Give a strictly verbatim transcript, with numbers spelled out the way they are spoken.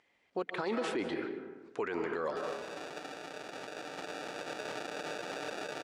What kind of figure? Put in the girl.